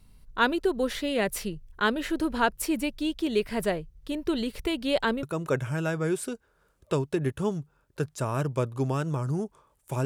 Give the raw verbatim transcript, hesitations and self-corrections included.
আমি তো বসেই আছি, আমি শুধু ভাবছি যে কী কী লেখা যায়, কিন্তু लिखते गीए আমি कमु कढाइण लाइ वियुसि, त हुते ॾिठुमि त चार बदगुमान माण्हू